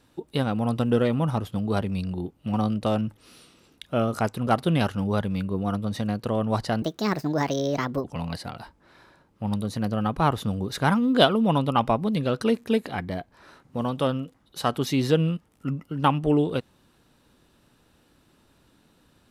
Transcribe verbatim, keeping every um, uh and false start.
Ya nggak, mau nonton Doraemon harus nunggu hari Minggu, mau nonton uh, kartun-kartun ya harus nunggu hari Minggu, mau nonton sinetron Wah Cantiknya harus nunggu hari Rabu kalau nggak salah. Mau nonton sinetron apa harus nunggu. Sekarang enggak, lu mau nonton apapun tinggal klik-klik ada. Mau nonton satu season enam puluh eh,